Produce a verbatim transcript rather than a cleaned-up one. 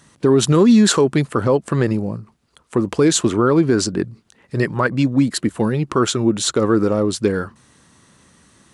There was no use hoping for help from anyone, for the place was rarely visited, and it might be weeks before any person would discover that I was there.